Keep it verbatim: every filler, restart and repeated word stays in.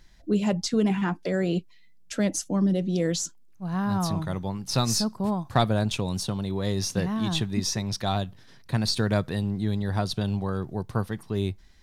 We had two and a half very transformative years. Wow. That's incredible. It sounds so cool. Providential in so many ways that yeah. each of these things God kind of stirred up in you and your husband were, were perfectly